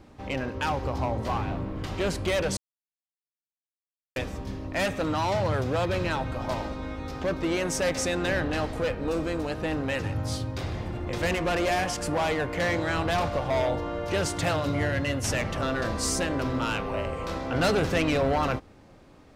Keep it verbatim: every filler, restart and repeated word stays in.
in an alcohol vial. Just get a with ethanol or rubbing alcohol. Put the insects in there and they'll quit moving within minutes. If anybody asks why you're carrying around alcohol, just tell them you're an insect hunter and send them my way. Another thing you'll want to